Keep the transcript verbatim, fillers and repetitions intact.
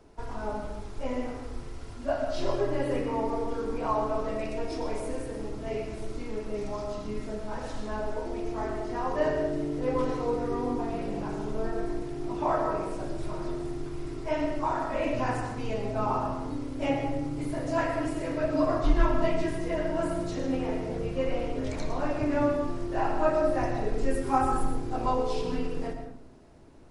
Um, and the children, as they grow older, we all know they make their choices and they do what they want to do sometimes, no matter what we try to tell them. They want to go their own way and have to learn the hard way sometimes. And our faith has to be in God. And sometimes we say, but Lord, you know, they just didn't listen to me, and we get angry. Well, you know, that, what does that do? It just causes emotionally